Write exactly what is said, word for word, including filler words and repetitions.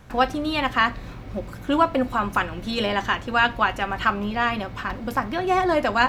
เพราะว่าที่นี่นะคะคือว่าเป็นความฝันของพี่เลยล่ะค่ะที่ว่ากว่าจะมาทำนี้ได้เนี่ยผ่านอุปสรรคเยอะแยะเลยแต่ว่า